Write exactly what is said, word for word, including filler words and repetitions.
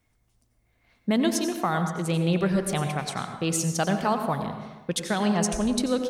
Mendocino Farms is a neighborhood sandwich restaurant based in Southern California, which currently has twenty-two locations